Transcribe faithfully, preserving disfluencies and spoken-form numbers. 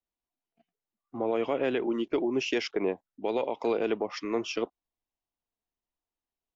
Малайга әле унике-унөч яшь кенә, бала акылы әле башыннан чыгып